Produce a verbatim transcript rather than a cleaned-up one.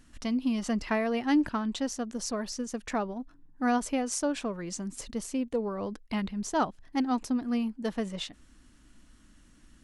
Often he is entirely unconscious of the sources of trouble, or else he has social reasons to deceive the world and himself, and ultimately the physician.